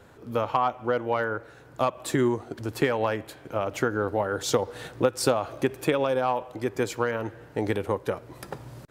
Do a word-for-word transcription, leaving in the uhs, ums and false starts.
the hot red wire up to the tail light uh, trigger wire. So let's uh, get the tail light out, get this ran, and get it hooked up.